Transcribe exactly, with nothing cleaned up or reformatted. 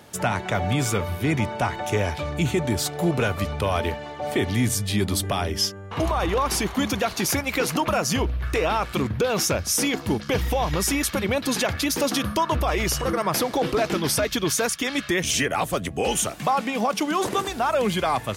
Está a camisa Veritacare e redescubra a vitória. Feliz Dia dos Pais. O maior circuito de artes cênicas do Brasil. Teatro, dança, circo, performance e experimentos de artistas de todo o país. Programação completa no site do Sesc M T. Girafa de bolsa? Barbie e Hot Wheels dominaram girafas.